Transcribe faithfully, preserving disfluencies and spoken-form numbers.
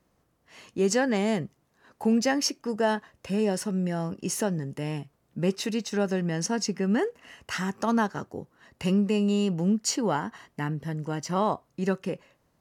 예전엔 공장 식구가 대여섯 명 있었는데 매출이 줄어들면서 지금은 다 떠나가고 댕댕이 뭉치와 남편과 저 이렇게